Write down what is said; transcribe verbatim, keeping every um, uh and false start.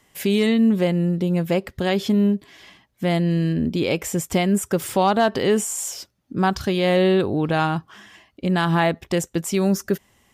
fehlen, wenn Dinge wegbrechen, wenn die Existenz gefordert ist, materiell oder innerhalb des Beziehungsgefühls,